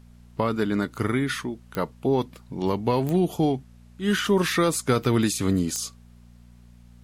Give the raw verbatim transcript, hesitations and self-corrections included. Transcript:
падали на крышу, капот, лобовуху и шурша скатывались вниз.